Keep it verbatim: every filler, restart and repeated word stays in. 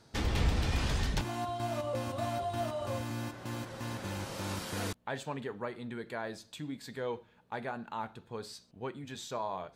I just want to get right into it, guys. Two weeks ago, I got an octopus. What you just saw